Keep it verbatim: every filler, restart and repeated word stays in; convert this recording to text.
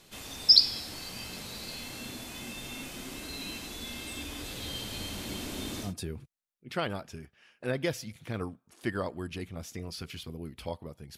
Not to. We try not to. And I guess you can kind of figure out where Jake and I stand on such as the way we talk about things.